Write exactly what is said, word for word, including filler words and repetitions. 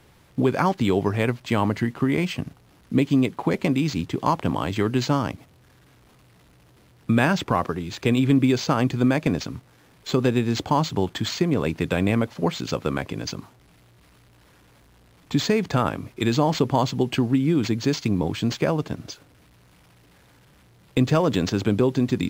without the overhead of geometry creation, making it quick and easy to optimize your design. Mass properties can even be assigned to the mechanism, so that it is possible to simulate the dynamic forces of the mechanism. To save time, it is also possible to reuse existing motion skeletons. Intelligence has been built into these